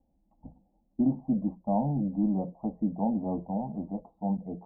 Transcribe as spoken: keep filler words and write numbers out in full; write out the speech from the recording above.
Il se distingue de la précédente version avec son écran